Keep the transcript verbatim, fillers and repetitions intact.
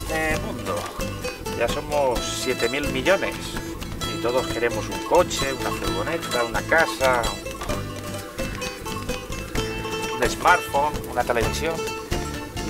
este mundo. Ya somos siete mil millones y todos queremos un coche, una furgoneta, una casa, un smartphone, una televisión.